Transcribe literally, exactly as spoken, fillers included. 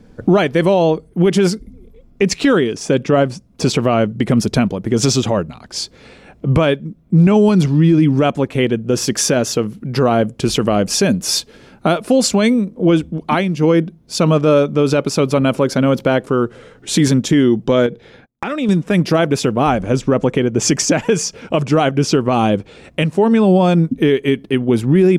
Right. They've all, which is, it's curious that Drive to Survive becomes a template because this is Hard Knocks. But no one's really replicated the success of Drive to Survive since. Uh, Full Swing was, I enjoyed some of the those episodes on Netflix. I know it's back for season two, but I don't even think Drive to Survive has replicated the success of Drive to Survive. And Formula One, it, it, it was really